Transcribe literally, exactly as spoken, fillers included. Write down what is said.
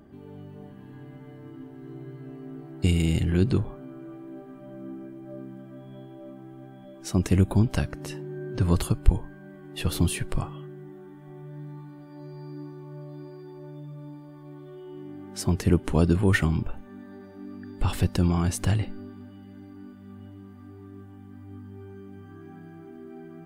et le dos. Sentez le contact de votre peau sur son support. Sentez le poids de vos jambes parfaitement installées.